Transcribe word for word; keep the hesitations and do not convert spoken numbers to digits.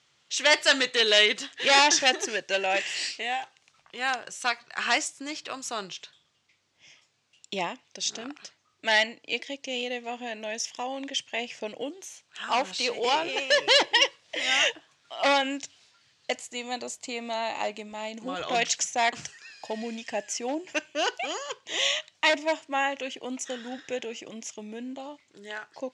Schwätze mit den Leuten. Ja, schwätze mit den Leuten. Ja, ja, es sagt, heißt nicht umsonst. Ja, das stimmt. Ja. Ich meine, ihr kriegt ja jede Woche ein neues Frauengespräch von uns oh, auf die schön. Ohren. Ja. Und jetzt nehmen wir das Thema allgemein, hochdeutsch gesagt, Kommunikation. Einfach mal durch unsere Lupe, durch unsere Münder ja. gucken.